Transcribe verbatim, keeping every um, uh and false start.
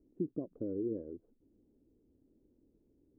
She's stopped her ears.